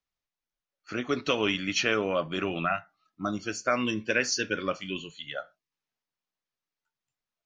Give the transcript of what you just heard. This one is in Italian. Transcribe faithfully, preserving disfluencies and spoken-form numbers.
Frequentò il liceo a Verona, manifestando interesse per la filosofia.